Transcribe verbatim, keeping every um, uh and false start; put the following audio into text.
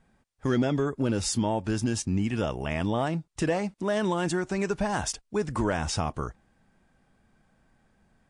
Remember when a small business needed a landline? Today, landlines are a thing of the past with Grasshopper.